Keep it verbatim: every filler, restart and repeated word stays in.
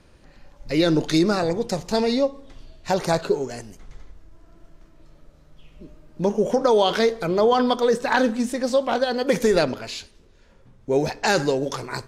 ayaanu qiimaha lagu tartamayo halkaa ka ogaanay markuu ku dhawaaqay anna waan maqlay carabkiisa ka soo baxday anna dhigtayda maqashay waa wax aad loogu qancad